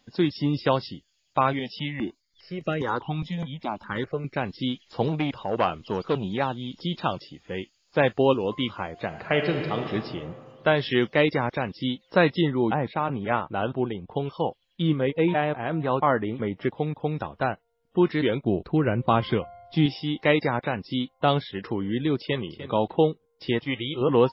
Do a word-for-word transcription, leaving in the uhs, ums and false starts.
最新消息，八月七日，西班牙空军一架台风战机从立陶宛佐科尼亚伊机场起飞，在波罗的海展开正常执勤。但是该架战机在进入爱沙尼亚南部领空后，一枚 A I M 一二零美制空空导弹不知缘故突然发射。据悉，该架战机当时处于六千米高空，且距离俄罗斯